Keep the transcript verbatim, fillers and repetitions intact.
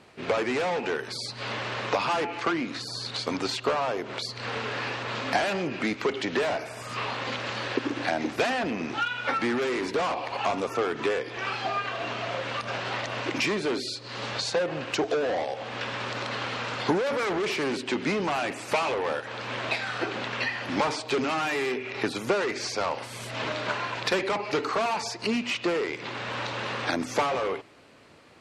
by the elders, the high priests, and the scribes, and be put to death, and then be raised up on the third day. Jesus said to all, "Whoever wishes to be my follower must deny his very self, take up the cross each day, and follow